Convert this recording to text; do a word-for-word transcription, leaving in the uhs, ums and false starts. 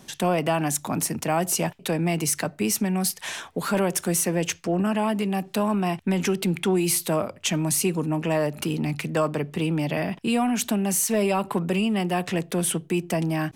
Što je danas koncentracija? To je medijska pismenost. U Hrvatskoj se već puno radi na tome, međutim tu isto ćemo sigurno gledati neke dobre primjere. I ono što nas sve jako brine, dakle to su pitanja